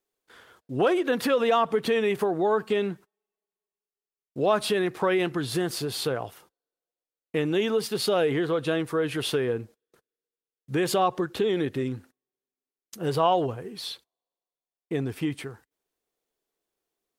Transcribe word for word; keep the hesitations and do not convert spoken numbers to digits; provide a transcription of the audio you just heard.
Wait until the opportunity for working, watching, and praying presents itself. And needless to say, here's what James Frazier said. This opportunity is always in the future.